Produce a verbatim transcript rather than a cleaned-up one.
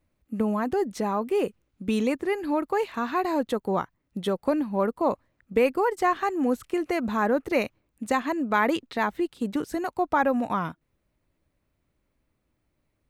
ᱱᱚᱶᱟ ᱫᱚ ᱡᱟᱣᱜᱮ ᱵᱤᱞᱟᱹᱛ ᱨᱮᱱ ᱦᱚᱲ ᱠᱚᱭ ᱦᱟᱦᱟᱲᱟ ᱦᱚᱪᱚ ᱠᱚᱣᱟ ᱡᱚᱠᱷᱚᱱ ᱦᱚᱲ ᱠᱚ ᱵᱮᱜᱚᱨ ᱡᱟᱦᱟᱱ ᱢᱩᱥᱠᱤᱞ ᱛᱮ ᱵᱷᱟᱨᱚᱛ ᱨᱮ ᱡᱟᱦᱟᱱ ᱵᱟᱹᱲᱤᱡ ᱴᱨᱟᱯᱷᱤᱠ ᱦᱤᱡᱩᱜ ᱥᱮᱱᱚᱜ ᱠᱚ ᱯᱟᱨᱚᱢᱚᱜᱼᱟ ᱾